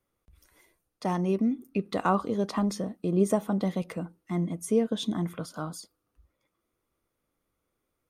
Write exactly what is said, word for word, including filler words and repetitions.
Daneben übte auch ihre Tante Elisa von der Recke einen erzieherischen Einfluss aus.